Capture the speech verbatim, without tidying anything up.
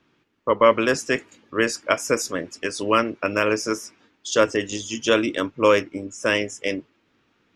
Probabilistic risk assessment is one analysis strategy usually employed in science and